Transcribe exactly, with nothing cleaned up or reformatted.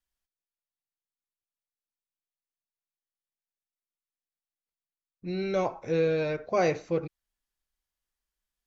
No, eh, qua è fornito.